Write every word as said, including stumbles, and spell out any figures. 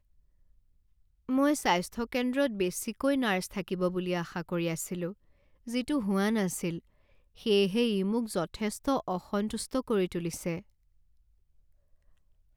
মই স্বাস্থ্য কেন্দ্ৰত বেছিকৈ নাৰ্ছ থাকিব বুলি আশা কৰি আছিলো যিটো হোৱা নাছিল, সেয়েহে ই মোক যথেষ্ট অসন্তুষ্ট কৰি তুলিছে।